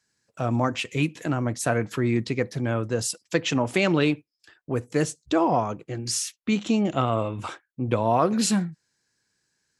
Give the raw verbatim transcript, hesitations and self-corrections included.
uh, March eighth, and I'm excited for you to get to know this fictional family with this dog. And speaking of dogs,